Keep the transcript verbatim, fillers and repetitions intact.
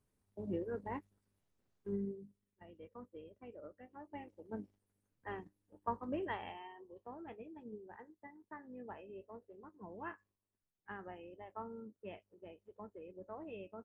Con hiểu rồi bác. Ừ, vậy để con sẽ thay đổi cái thói quen của mình. À, con không biết là buổi tối mà nếu mà nhìn vào ánh sáng xanh như vậy thì con sẽ mất ngủ á. À vậy là con dạ vậy thì con sẽ buổi tối thì con